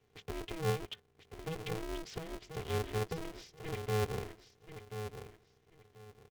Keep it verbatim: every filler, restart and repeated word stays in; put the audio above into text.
If they do it, they enjoy themselves, the enhances, and